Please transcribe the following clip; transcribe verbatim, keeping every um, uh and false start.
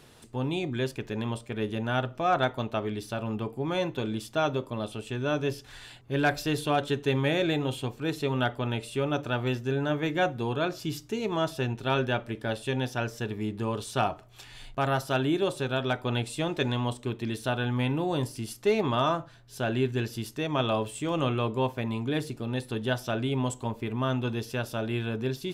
disponibles que tenemos que rellenar para contabilizar un documento. El listado con las sociedades. El acceso H T M L nos ofrece una conexión a través del navegador al sistema central de aplicaciones, al servidor S A P. Para salir o cerrar la conexión tenemos que utilizar el menú en sistema, salir del sistema, la opción o log off en inglés, y con esto ya salimos confirmando desea salir del sistema.